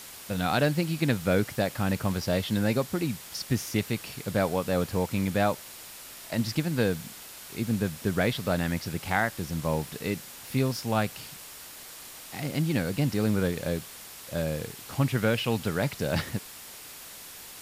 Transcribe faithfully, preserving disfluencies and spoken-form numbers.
I don't know. I don't think you can evoke that kind of conversation, and they got pretty specific about what they were talking about. And just given the, even the, the racial dynamics of the characters involved, it feels like, and, and you know, again, dealing with a, a, a controversial director,